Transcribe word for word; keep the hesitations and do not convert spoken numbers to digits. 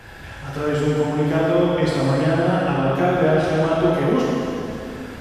A través de un comunicado esta mañana al alcalde Ángel Mato, que busca